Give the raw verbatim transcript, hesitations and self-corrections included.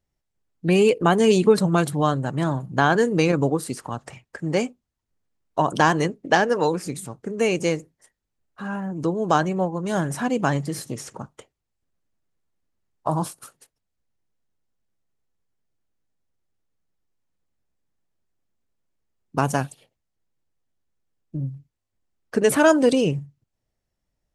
매일, 만약에 이걸 정말 좋아한다면 나는 매일 먹을 수 있을 것 같아. 근데, 어, 나는, 나는 먹을 수 있어. 근데 이제, 아, 너무 많이 먹으면 살이 많이 찔 수도 있을 것 같아. 어, 맞아. 음. 근데 사람들이